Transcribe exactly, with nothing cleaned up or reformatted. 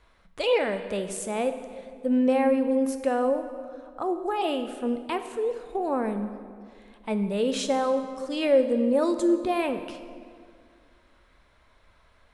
There, they said, the merry winds go, away from every horn, and they shall clear the mildew dank,